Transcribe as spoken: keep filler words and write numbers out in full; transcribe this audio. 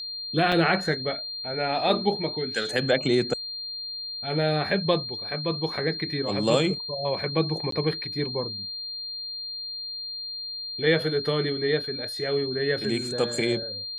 لا انا عكسك بقى، انا اطبخ ما انت اكلش. بتحب اكل ايه طيب؟ انا احب اطبخ، احب اطبخ حاجات كتير، واحب والله. اطبخ اه واحب اطبخ مطابخ كتير برضه. ليا في الايطالي وليا في الاسيوي وليا في ليك في ال طبخ ايه؟